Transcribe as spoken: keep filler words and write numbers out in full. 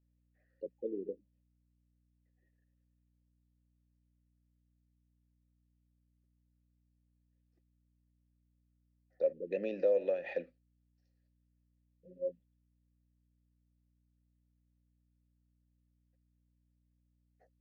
طب حلو ده. طب ده جميل ده والله حلو.